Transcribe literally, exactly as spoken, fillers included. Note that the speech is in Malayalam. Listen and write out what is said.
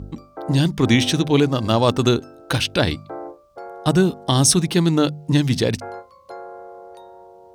ഞാൻ പ്രതീക്ഷിച്ചതുപോലെ നന്നാവാത്തത് കഷ്ടായി. അത് ആസ്വദിക്കാമെന്ന് ഞാൻ വിചാരി